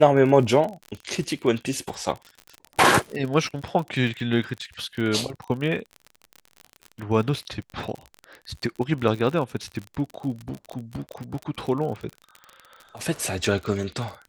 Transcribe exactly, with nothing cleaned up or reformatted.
énormément de gens on critique One Piece pour ça. Et moi, je comprends qu'il qu'il le critique parce que moi, le premier, le Wano, c'était pouah, c'était horrible à regarder en fait. C'était beaucoup, beaucoup, beaucoup, beaucoup trop long en fait. En fait, ça a duré combien de temps?